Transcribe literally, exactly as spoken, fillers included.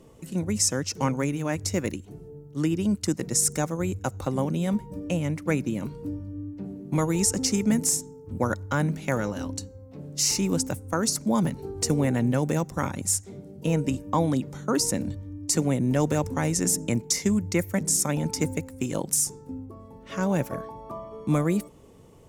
research on radioactivity, leading to the discovery of polonium and radium. Marie's achievements were unparalleled. She was the first woman to win a Nobel Prize and the only person to win Nobel Prizes in two different scientific fields. However, Marie